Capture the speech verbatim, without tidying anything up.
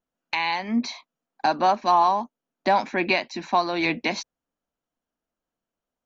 And, above all, don't forget to follow your destiny.